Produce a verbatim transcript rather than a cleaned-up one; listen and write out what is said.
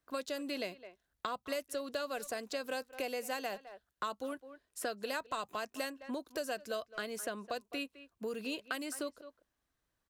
वचन दिलें, आपले चवदा वर्सांचें व्रत केलें जाल्यार आपूण सगल्या पापांतल्यान मुक्त जातलो आनी संपत्ती, भुरगीं आनी सूख